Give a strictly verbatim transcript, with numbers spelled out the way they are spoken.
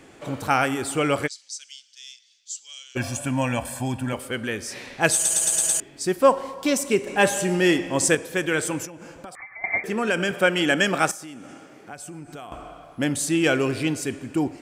contrarier soit leur responsabilité, soit justement leur faute ou leur faiblesse. C'est fort. Qu'est-ce qui est assumé en cette fête de l'Assomption? Parce qu'effectivement, la même famille, la même racine, Assumpta, même si à l'origine c'est plutôt